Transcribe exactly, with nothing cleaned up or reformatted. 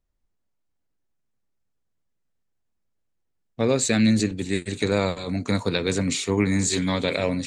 خلاص يعني ننزل بالليل كده، ممكن اخد اجازة من الشغل، ننزل نقعد على القهوة